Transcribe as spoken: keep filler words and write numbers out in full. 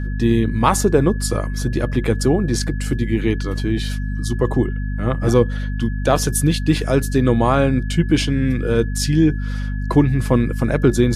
die Masse der Nutzer sind die Applikationen, die es gibt für die Geräte, natürlich super cool. Ja? Also du darfst jetzt nicht dich als den normalen, typischen äh, Zielkunden von, von Apple sehen.